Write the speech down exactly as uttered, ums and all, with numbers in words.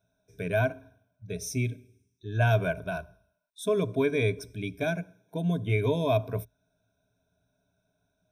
esperar decir la verdad. Solo puede explicar cómo llegó a prof